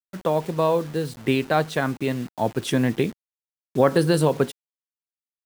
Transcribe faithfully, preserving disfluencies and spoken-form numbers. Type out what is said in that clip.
talk about this data champion opportunity. What is this opportunity?